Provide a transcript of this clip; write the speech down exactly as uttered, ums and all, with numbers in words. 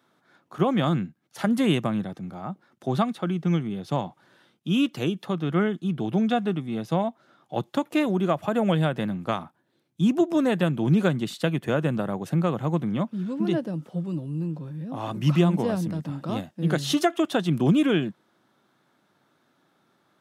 그러면 산재 예방이라든가 보상 처리 등을 위해서 이 데이터들을 이 노동자들을 위해서 어떻게 우리가 활용을 해야 되는가, 이 부분에 대한 논의가 이제 시작이 돼야 된다라고 생각을 하거든요. 이 부분에 근데, 대한 법은 없는 거예요? 아, 미비한 것 같습니다. 예. 그러니까 네. 시작조차 지금 논의를